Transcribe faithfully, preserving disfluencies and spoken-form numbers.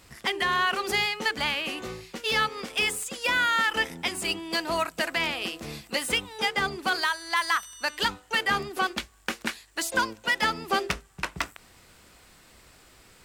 En daarom zijn we blij. Jan is jarig en zingen hoort erbij. We zingen dan van la la la. We klappen dan van. We stampen dan van.